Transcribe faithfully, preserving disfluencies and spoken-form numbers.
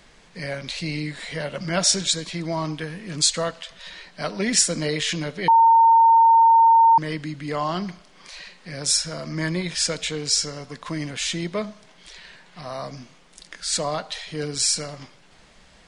And he had a message that he wanted to instruct at least the nation of Israel, maybe beyond, as uh, many, such as uh, the Queen of Sheba, um, sought his uh,